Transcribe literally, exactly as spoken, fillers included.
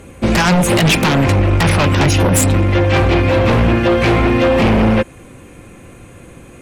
ganz entspannt erfolgreich wirst.